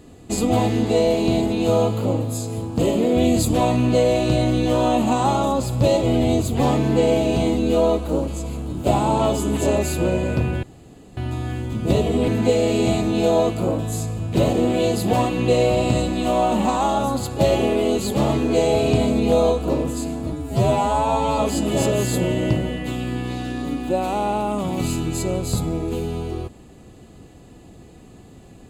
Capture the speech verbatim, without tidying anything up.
One day in your courts, better is one day in your house, better is one day in your courts than thousands elsewhere. Better a day in your courts, better is one day in your house, better is one day in your courts than thousands elsewhere, than thousands elsewhere.